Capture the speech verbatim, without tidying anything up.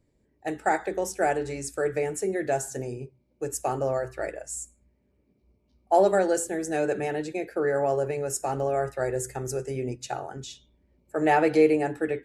and practical strategies for advancing your destiny with spondyloarthritis. All of our listeners know that managing a career while living with spondyloarthritis comes with a unique challenge. From navigating unpredictable